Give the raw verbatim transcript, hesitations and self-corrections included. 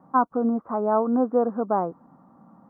मुवाफोरनि सायाव नोजोर होबाय।